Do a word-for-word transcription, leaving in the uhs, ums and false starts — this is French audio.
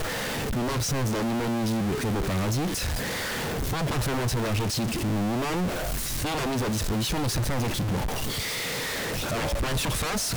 une absence d'aliments nuisibles et de parasites, une performance énergétique minimale et la mise à disposition de certains équipements. Alors pour la surface,